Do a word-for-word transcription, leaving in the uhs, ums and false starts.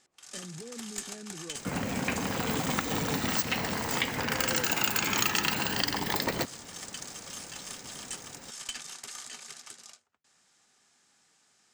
And then the end